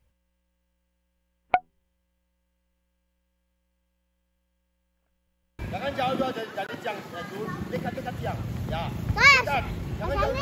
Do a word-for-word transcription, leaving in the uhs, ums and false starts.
Jangan jauh-jauh jadi jang, dekat-dekat tiang. Ya. Dekat. Jangan jauh.